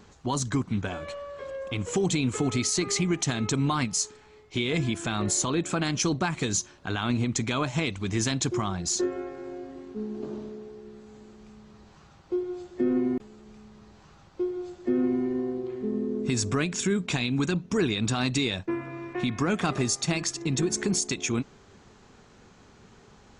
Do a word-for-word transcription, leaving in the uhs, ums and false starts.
was Gutenberg. In fourteen forty-six, he returned to Mainz. Here he found solid financial backers, allowing him to go ahead with his enterprise. His breakthrough came with a brilliant idea. He broke up his text into its constituent